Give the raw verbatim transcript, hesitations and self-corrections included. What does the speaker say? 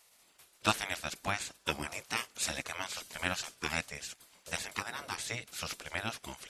Doce años después, a Juanita se le queman sus primeros espaguetis, desencadenando así sus primeros conflictos.